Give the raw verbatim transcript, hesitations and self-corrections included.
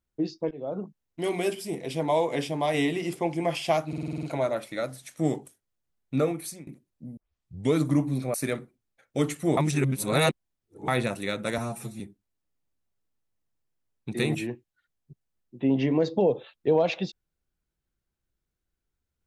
Isso, tá ligado? Meu medo, tipo assim, é chamar, é chamar ele e ficar um clima chato no camarote, tá ligado? Tipo, não, tipo assim, dois grupos no camarote seria. Ou tipo, vamos direto, né? Vai já, tá ligado? Da garrafa aqui. Entende? Entendi. Entendi. Mas, pô, eu acho que